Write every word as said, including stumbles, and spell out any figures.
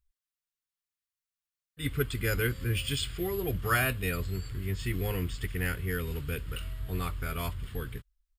Put together. There's just four little brad nails, and you can see one of them sticking out here a little bit, but I'll knock that off before it gets